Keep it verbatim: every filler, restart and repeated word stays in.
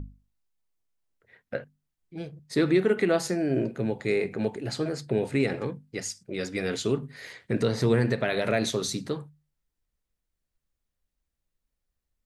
Ah, sí, sí, yo creo que lo hacen como que, como que la zona es como fría, ¿no? Ya es, ya es bien al sur. Entonces, seguramente para agarrar el solcito.